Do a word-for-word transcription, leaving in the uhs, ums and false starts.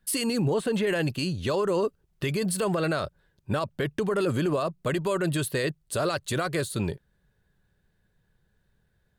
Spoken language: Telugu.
పాలసీని మోసం చేయడానికి ఎవరో తెగించడం వలన నా పెట్టుబడుల విలువ పడిపోవడం చూస్తే చాలా చిరాకేస్తుంది.